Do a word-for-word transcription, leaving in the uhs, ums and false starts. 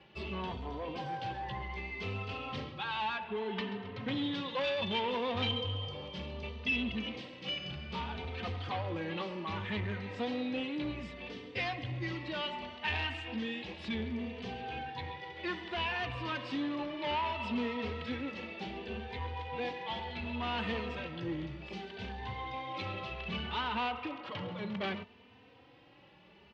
Back where you feel alone. I kept calling on my hands and knees. If you just ask me to, if that's what you want me to do, then on my hands and knees I have kept calling back.